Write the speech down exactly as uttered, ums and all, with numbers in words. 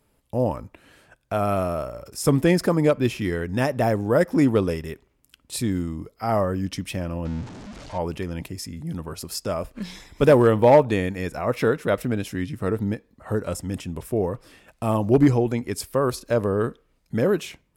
on. Uh, some things coming up this year, not directly related to our YouTube channel and all the Jalen and Casey universe of stuff, but that we're involved in is our church, Rapture Ministries. You've heard of heard us mention before. Um, we'll be holding its first ever marriage